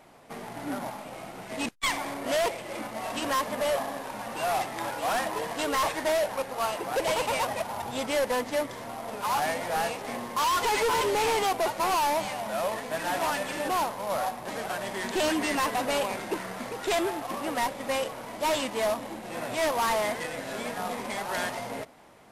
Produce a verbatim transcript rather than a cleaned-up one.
Nick, do you masturbate? Yeah. What? Do you masturbate? With what? Yeah, you do. You do, don't you? Obviously. Because you admitted it before. No, then I didn't admit it before. Kim, do you masturbate? Kim, do you masturbate? Yeah, you do. You're a liar.